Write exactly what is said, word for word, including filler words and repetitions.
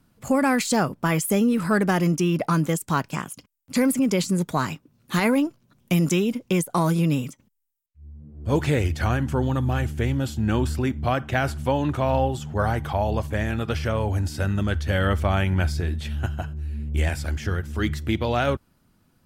Support our show by saying you heard about Indeed on this podcast. Terms and conditions apply. Hiring? Indeed is all you need. Okay, time for one of my famous No Sleep Podcast phone calls where I call a fan of the show and send them a terrifying message. Yes, I'm sure it freaks people out.